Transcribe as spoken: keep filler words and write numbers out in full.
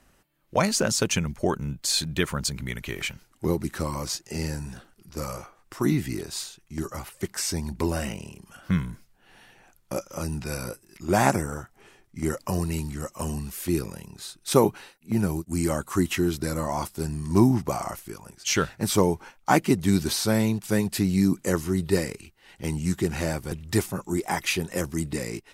Why is that such an important difference in communication? Well, because in the previous, you're affixing blame. Hmm. Uh, in the latter, you're owning your own feelings. So, you know, we are creatures that are often moved by our feelings. Sure. And so I could do the same thing to you every day, and you can have a different reaction every day.